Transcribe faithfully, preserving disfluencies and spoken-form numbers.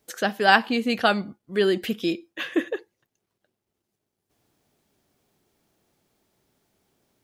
because I feel like you think I'm really picky.